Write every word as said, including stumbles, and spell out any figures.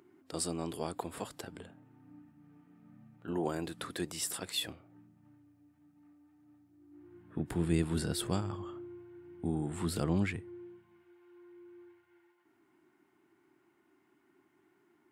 dans un endroit confortable, loin de toute distraction. Vous pouvez vous asseoir ou vous allonger.